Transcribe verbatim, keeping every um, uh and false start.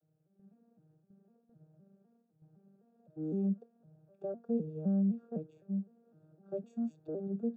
Нет, так и я не хочу. Хочу что-нибудь